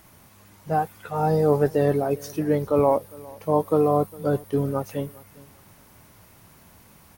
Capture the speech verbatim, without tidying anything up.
That guy over there likes to drink a lot, talk a lot but do nothing.